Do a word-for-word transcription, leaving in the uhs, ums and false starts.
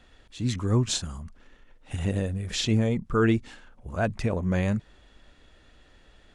She's growed some, and if she ain't purty, well, that'd tell a man.